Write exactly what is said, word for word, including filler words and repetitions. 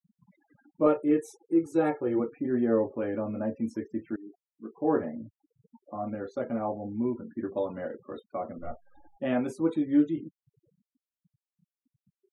But it's exactly what Peter Yarrow played on the nineteen sixty-three recording on their second album, Movement, Peter, Paul, and Mary, of course, we're talking about. And this is what you usually